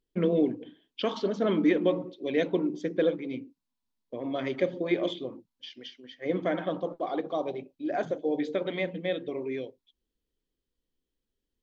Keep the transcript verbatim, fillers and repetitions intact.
نقول شخص مثلا بيقبض وليكن ستة آلاف جنيه، فهم هيكفوا ايه اصلا؟ مش مش مش هينفع ان احنا نطبق عليه القاعده دي، للاسف هو بيستخدم مية في المية للضروريات.